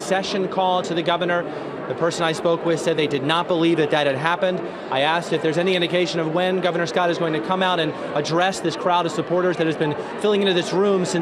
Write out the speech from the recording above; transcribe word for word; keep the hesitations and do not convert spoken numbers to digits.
session call to the governor. The person I spoke with said they did not believe that that had happened. I asked if there's any indication of when Governor Scott is going to come out and address this crowd of supporters that has been filling into this room since